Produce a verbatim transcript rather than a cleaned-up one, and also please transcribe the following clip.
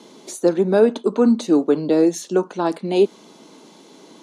The remote Ubuntu windows look like native